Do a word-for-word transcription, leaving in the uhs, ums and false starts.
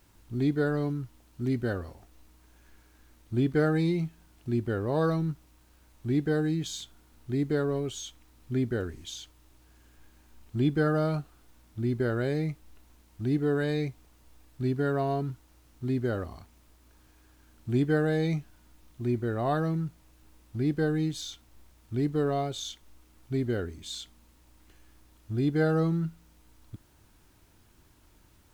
liberum, libero, liberi, liberorum, liberis, liberos, liberis, libera, libere, libere, liberam, libera, libere, liberarum, liberis, liberas, liberis, liberum,